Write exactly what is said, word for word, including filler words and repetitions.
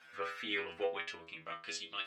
a feel of what we're talking about, because you might